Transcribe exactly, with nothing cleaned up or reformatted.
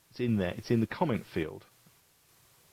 It's in there. It's in the comment field.